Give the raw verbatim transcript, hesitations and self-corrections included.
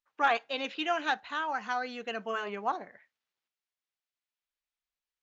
Right, and if you don't have power, how are you gonna boil your water?